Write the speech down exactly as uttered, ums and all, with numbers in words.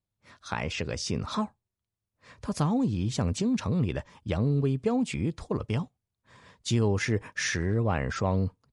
还是个信号。他早已向京城里的扬威镖局托了标，就是十万双